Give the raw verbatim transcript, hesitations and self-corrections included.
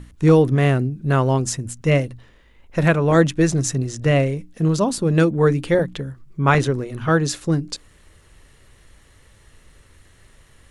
The old man, now long since dead, had had a large business in his day and was also a noteworthy character, miserly and hard as flint.